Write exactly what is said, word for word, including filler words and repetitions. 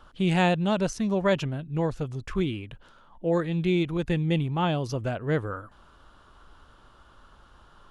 He had not a single regiment north of the Tweed, or indeed within many miles of that river.